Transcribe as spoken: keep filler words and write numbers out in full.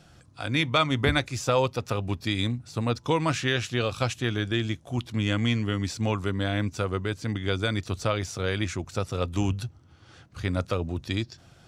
אני בא מבין הכיסאות התרבותיים, זאת אומרת, כל מה שיש לי רכשתי על ידי ליקוט מימין ומשמאל ומהאמצע, ובעצם בגלל זה אני תוצר ישראלי שהוא קצת רדוד, מבחינה תרבותית.